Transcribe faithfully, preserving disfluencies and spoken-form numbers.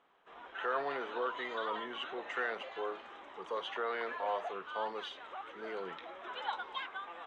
Carwin is working on a musical transport with Australian author Thomas Keneally.